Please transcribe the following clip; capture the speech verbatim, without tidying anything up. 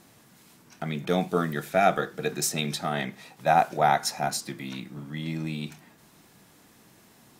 I mean, don't burn your fabric, but at the same time, that wax has to be really